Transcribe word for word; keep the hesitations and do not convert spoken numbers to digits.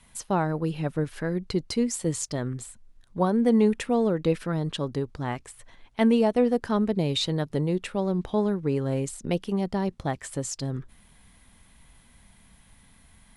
Thus far, we have referred to two systems, one the neutral or differential duplex, and the other the combination of the neutral and polar relays, making a diplex system.